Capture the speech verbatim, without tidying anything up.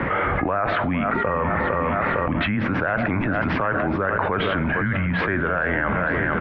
last week of, of, of Jesus asking his disciples that question, who do you say that I am?